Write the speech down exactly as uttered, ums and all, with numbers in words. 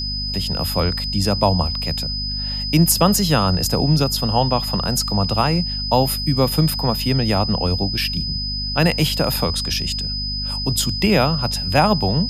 Erfolg dieser Baumarktkette. In zwanzig Jahren ist der Umsatz von Hornbach von eins Komma drei auf über fünf Komma vier Milliarden Euro gestiegen. Eine echte Erfolgsgeschichte. Und zu der hat Werbung